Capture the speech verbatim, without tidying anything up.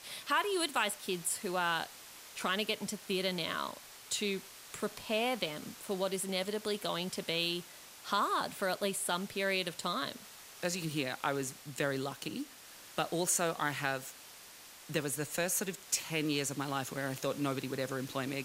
How do you advise kids who are trying to get into theatre now to prepare them for what is inevitably going to be hard for at least some period of time? As you can hear, I was very lucky, but also I have, there was the first sort of ten years of my life where I thought nobody would ever employ me